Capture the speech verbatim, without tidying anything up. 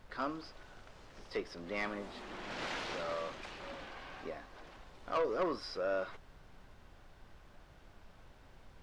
comes, take some damage. So yeah. Oh, that was uh